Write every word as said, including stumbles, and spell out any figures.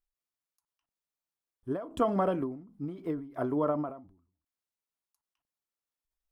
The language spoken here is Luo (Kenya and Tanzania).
Lew tong' maralum ni e wi alwora marambulu.